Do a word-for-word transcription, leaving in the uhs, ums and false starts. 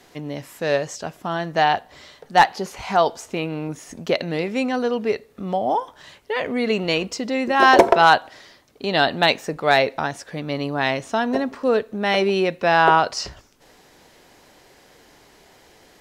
in there first, I find that that just helps things get moving a little bit more. You don't really need to do that, but you know, it makes a great ice cream anyway. So I'm going to put maybe about